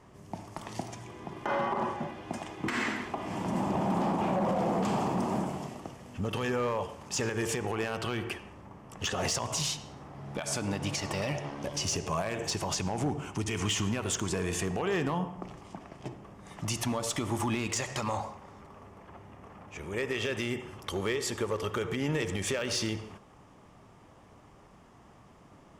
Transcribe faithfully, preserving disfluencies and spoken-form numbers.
Notre dehors, si elle avait fait brûler un truc, je l'aurais senti. Personne n'a dit que c'était elle. Ben, si c'est pas elle, c'est forcément vous. Vous devez vous souvenir de ce que vous avez fait brûler, non? Dites-moi ce que vous voulez exactement. Je vous l'ai déjà dit. Trouvez ce que votre copine est venue faire ici.